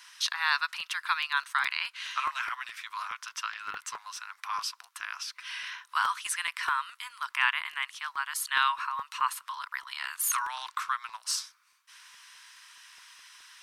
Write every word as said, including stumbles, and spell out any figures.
I have a painter coming on Friday. I don't know how many people have to tell you that it's almost an impossible task. Well, he's going to come and look at it, and then he'll let us know how impossible it really is. They're all criminals.